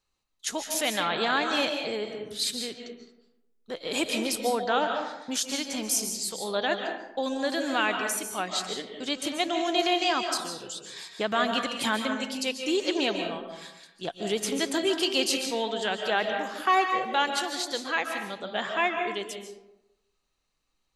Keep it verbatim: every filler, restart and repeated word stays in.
Çok fena. Yani e, şimdi hepimiz orada müşteri temsilcisi olarak onların verdiği siparişlerin üretim ve numunelerini yaptırıyoruz. Ya ben gidip kendim dikecek değilim ya bunu. Ya üretimde tabii ki gecikme olacak. Yani bu her ben çalıştığım her firmada ve her üretim